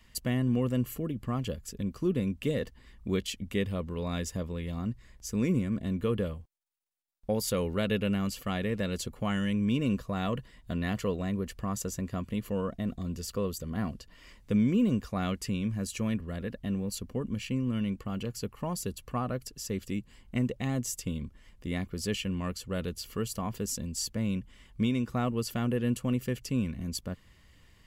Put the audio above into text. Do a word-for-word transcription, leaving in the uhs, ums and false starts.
span more than forty projects, including Git, which GitHub relies heavily on, Selenium, and Godot. Also, Reddit announced Friday that it's acquiring Meaning Cloud, a natural language processing company, for an undisclosed amount. The Meaning Cloud team has joined Reddit and will support machine learning projects across its product, safety, and ads team. The acquisition marks Reddit's first office in Spain. Meaning Cloud was founded in twenty fifteen and specializes